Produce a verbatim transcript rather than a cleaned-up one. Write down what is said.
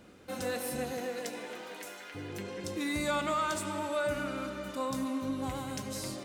Ya no has vuelto más.